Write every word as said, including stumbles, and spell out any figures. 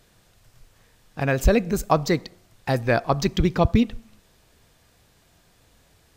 And I'll select this object as the object to be copied.